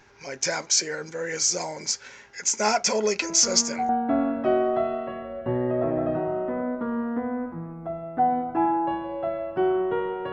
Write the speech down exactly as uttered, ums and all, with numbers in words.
my temps here in various zones. It's not totally consistent.